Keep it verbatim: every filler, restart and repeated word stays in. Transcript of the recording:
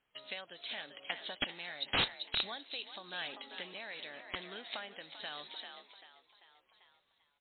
failed attempt at such a marriage. One fateful night, the narrator and Lou find themselves